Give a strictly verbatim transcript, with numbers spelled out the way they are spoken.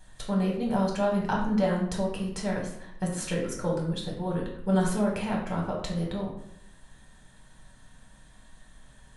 One evening I was driving up and down Torquay Terrace, as the street was called in which they boarded, when I saw a cab drive up to their door.